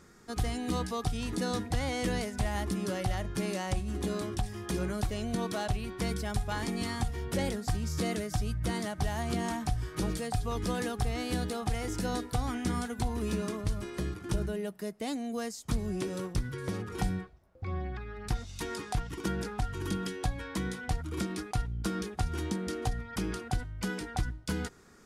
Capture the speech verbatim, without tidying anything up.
No tengo poquito, pero es gratis bailar pegadito. Yo no tengo pa' abrirte champaña, pero sí cervecita en la playa. Aunque es poco lo que yo te ofrezco con orgullo, todo lo que tengo es tuyo.